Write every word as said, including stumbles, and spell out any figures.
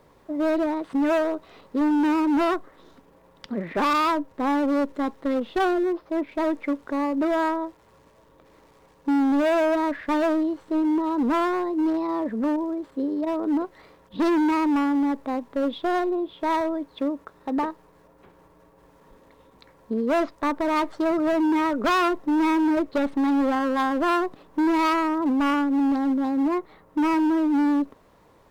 vyresnių į namų. Žada rytą tušėlis su šalčiuką duo. Nei aš eisi namo, nei aš būsi jaunu, žinoma, mano tatušėlis šalčiuką duo. Jis paprašė miegot, nenukės man jo lavot, ne, man, ne, ne, ne, man